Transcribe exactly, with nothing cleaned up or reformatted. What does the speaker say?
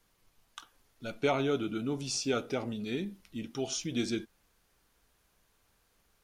La période de noviciat terminée, il poursuit des études